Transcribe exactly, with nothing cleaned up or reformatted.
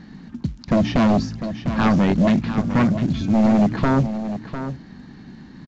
kind of shows how they make the product, which is really, really cool.